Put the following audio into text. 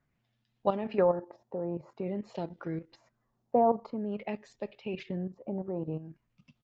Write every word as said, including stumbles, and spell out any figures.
One of York's three student subgroups failed to meet expectations in reading.